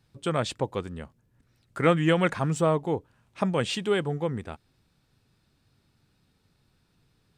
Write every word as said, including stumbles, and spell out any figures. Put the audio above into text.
어쩌나 싶었거든요. 그런 위험을 감수하고 한번 시도해 본 겁니다.